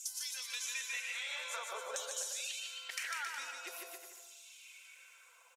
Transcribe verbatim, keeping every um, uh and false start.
Freedom is in the hands of a wealthy. Copy.